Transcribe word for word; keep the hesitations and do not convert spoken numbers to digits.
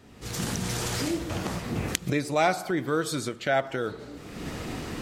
These last three verses of chapter